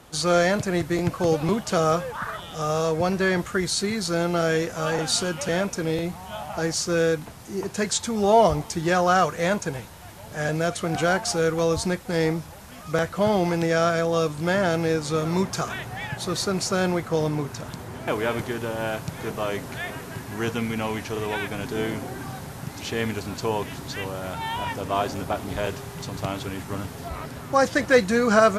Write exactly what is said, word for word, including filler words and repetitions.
Uh, Anthony being called Muta, uh, one day in preseason, I, I said to Anthony, I said, it takes too long to yell out Anthony. And that's when Jack said, well, his nickname back home in the Isle of Man is uh, Muta. So since then, we call him Muta. Yeah, we have a good, uh, good like rhythm. We know each other what we're going to do. It's a shame he doesn't talk, so uh, I have to have eyes in the back of my head sometimes when he's running. Well, I think they do have